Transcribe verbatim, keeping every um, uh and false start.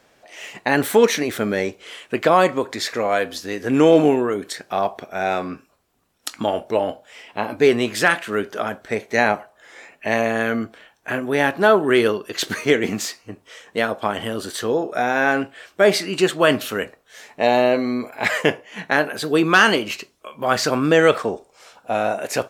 And fortunately for me, the guidebook describes the, the normal route up um, Mont Blanc, uh, being the exact route that I'd picked out. Um, and we had no real experience in the Alpine Hills at all, and basically just went for it. Um, and so we managed, by some miracle, uh, to